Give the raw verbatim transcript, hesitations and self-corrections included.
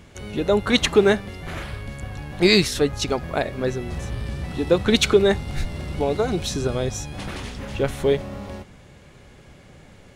Podia dar um crítico, né? Isso, vai tirar um... É, mais ou menos. Podia dar um crítico, né? Bom, agora não precisa mais. Já foi.